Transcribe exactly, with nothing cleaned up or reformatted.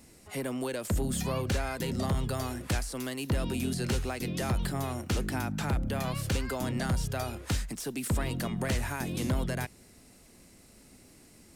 Hit them with a Foos roll, dog, they long gone. Got so many W's it look like a dot com. Look how I popped off, been going non-stop. And to be frank, I'm red hot, you know that I